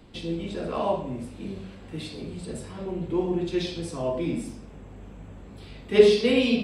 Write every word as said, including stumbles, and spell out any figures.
تشنگیش از آب نیست، این تشنگیش از همون دور چشم ساقی است. تشنه‌ای